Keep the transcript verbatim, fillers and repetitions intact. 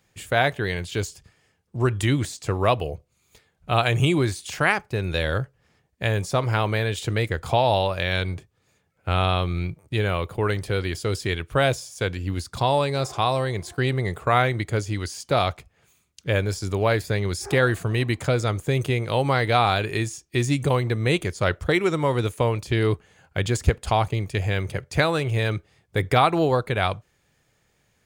factory and it's just reduced to rubble. Uh, and he was trapped in there and somehow managed to make a call. And, um, you know, according to the Associated Press, said he was calling us, hollering and screaming and crying because he was stuck. And this is the wife saying, it was scary for me because I'm thinking, oh my God, is is he going to make it? So I prayed with him over the phone too. I just kept talking to him, kept telling him that God will work it out.